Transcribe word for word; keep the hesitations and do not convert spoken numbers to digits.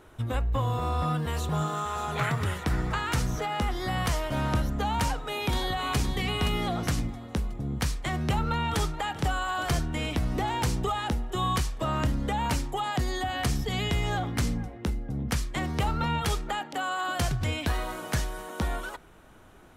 Me pones mal a mí. Aceleras todos mis latidos. Es que me gusta todo de ti. De tú a tu parte, ¿cuál he sido? Es que me gusta todo de ti.